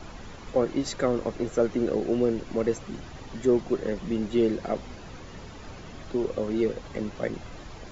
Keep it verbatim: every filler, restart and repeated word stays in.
On each count of insulting a woman's modesty, Joe could have been jailed up to a year and fined.